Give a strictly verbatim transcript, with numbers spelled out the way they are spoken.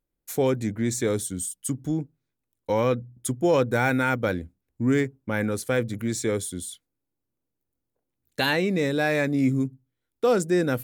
four degrees Celsius tupu ọ tupu ọ daa n'abalị ruo minus five degrees Celsius. Ka anyị na-ele anya n'ihu, Thursday na